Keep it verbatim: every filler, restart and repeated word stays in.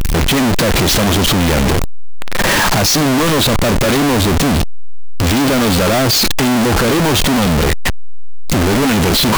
ochenta que estamos estudiando. Así no nos apartaremos de ti. Vida nos darás e invocaremos tu nombre. Y luego en el versículo